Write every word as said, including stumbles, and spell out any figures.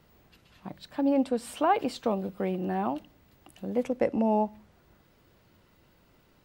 Right, it's coming into a slightly stronger green now, a little bit more